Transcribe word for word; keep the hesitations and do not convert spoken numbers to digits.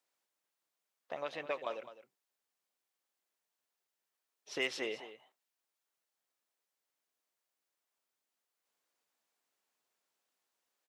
Tengo ciento cuatro. Sí, sí.